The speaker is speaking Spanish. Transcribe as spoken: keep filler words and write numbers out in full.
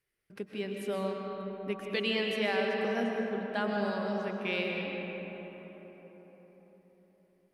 que pienso, de experiencias, cosas que ocultamos, de que